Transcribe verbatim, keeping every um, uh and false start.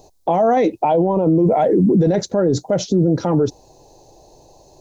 All right. I want to move. I, the next part is questions and conversations.